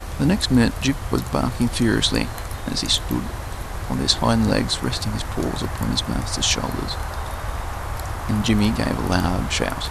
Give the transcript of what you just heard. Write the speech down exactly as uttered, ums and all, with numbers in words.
The next minute Jip was barking furiously as he stood on his hind legs, resting his paws upon his master's shoulders, and Jimmy gave a loud shout.